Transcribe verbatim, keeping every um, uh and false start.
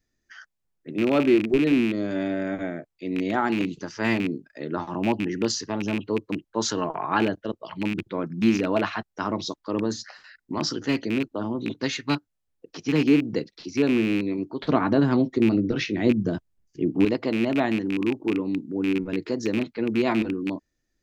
ان هو بيقول ان آه، ان يعني انت فاهم الاهرامات مش بس فعلا زي ما انت قلت مقتصره على الثلاث اهرامات بتوع الجيزه، ولا حتى هرم سقاره بس. مصر فيها كميه اهرامات مكتشفه كتيره جدا، كتيره من من كتر عددها ممكن ما نقدرش نعدها. وده كان نابع ان الملوك والأم- والملكات زمان كانوا بيعملوا